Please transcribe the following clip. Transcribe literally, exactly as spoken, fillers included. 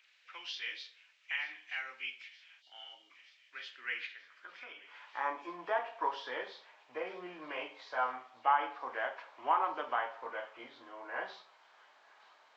process anaerobic um, respiration. Okay, and in that process they will make some byproduct. One of the byproduct is known as